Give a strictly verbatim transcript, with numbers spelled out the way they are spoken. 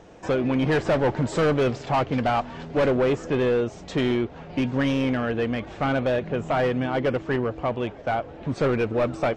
So when you hear several conservatives talking about what a waste it is to be green, or they make fun of it, because I admit I go to Free Republic, that conservative website,